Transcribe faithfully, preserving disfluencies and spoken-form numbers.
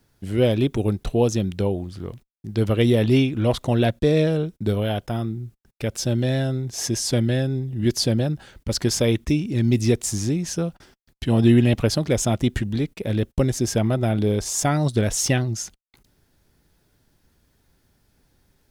veut aller pour une troisième dose, là, il devrait y aller lorsqu'on l'appelle, il devrait attendre quatre semaines, six semaines, huit semaines, parce que ça a été médiatisé, ça. Puis on a eu l'impression que la santé publique n'allait pas nécessairement dans le sens de la science.